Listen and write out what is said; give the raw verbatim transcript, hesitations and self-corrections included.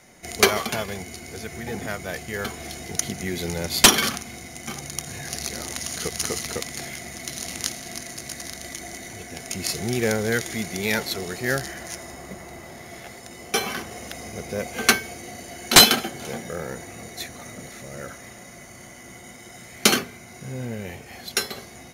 without having, as if we didn't have that here. We'll keep using this. There we go. Cook, cook, cook. Get that piece of meat out of there. Feed the ants over here. Let that, let that burn. Too hot on the fire. Alright.